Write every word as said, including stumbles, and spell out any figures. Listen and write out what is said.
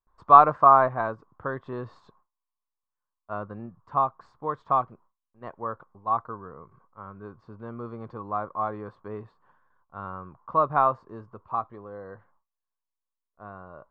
Spotify has purchased uh, the talk sports talk network Locker Room. Um, this is them moving into the live audio space. Um, Clubhouse is the popular uh,